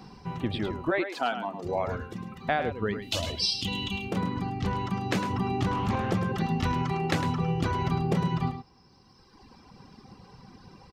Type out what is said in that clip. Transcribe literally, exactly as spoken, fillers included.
Gives you a great time on the water at a great price.